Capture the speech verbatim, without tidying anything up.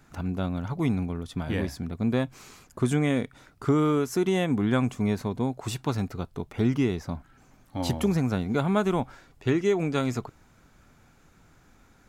담당을 하고 있는 걸로 지금 알고 예. 있습니다. 근데 그중에 그 쓰리엠 물량 중에서도 구십 퍼센트가 또 벨기에에서 어. 집중 생산이. 그러니까 한마디로 벨기에 공장에서